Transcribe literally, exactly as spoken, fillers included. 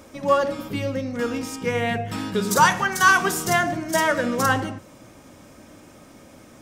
What I'm feeling really scared, 'cause right when I was standing there in line to